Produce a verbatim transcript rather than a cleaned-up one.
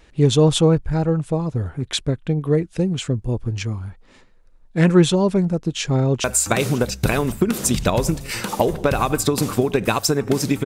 He is also a pattern father, expecting great things from Popenjoy, and resolving that the child... zweihundertdreiundfünfzigtausend. Auch bei der Arbeitslosenquote gab es eine positive